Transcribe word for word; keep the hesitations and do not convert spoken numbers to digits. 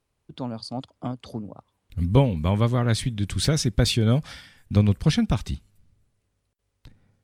tout en leur centre un trou noir. Bon, ben on va voir la suite de tout ça, c'est passionnant dans notre prochaine partie.